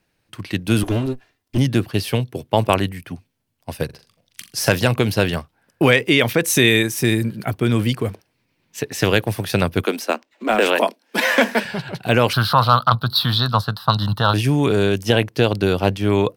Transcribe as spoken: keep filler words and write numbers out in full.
toutes les deux secondes, ni de pression pour pas en parler du tout, en fait. Ça vient comme ça vient. Ouais, et en fait, c'est, c'est un peu nos vies, quoi. C'est, c'est vrai qu'on fonctionne un peu comme ça. Bah, c'est je vrai. Crois. Alors, je change un, un peu de sujet dans cette fin d'interview. Euh, directeur de radio